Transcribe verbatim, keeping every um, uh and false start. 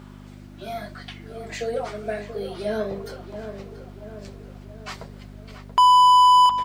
Yeah, I'm sure you automatically yelled.